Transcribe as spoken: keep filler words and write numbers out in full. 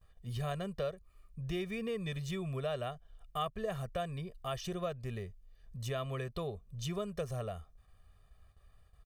ह्यानंतर देवीने निर्जीव मुलाला आपल्या हातांनी आशीर्वाद दिले, ज्यामुळे तो जिवंत झाला.